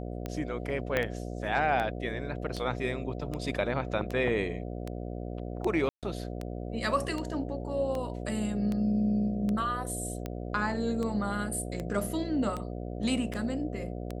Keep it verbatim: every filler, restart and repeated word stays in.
sino que pues, o sea, tienen las personas tienen gustos musicales bastante curiosos. ¿Y a vos te gusta un poco eh, más, algo más eh, profundo, líricamente?